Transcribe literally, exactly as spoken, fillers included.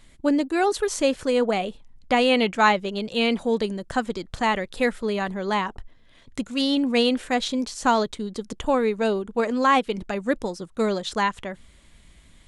When the girls were safely away, Diana driving and Anne holding the coveted platter carefully on her lap, the green, rain-freshened solitudes of the Tory road were enlivened by ripples of girlish laughter.